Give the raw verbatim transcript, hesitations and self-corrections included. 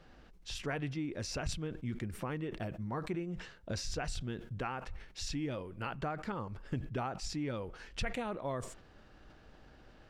strategy assessment. You can find it at marketing assessment dot co, not .com, .co. Check out our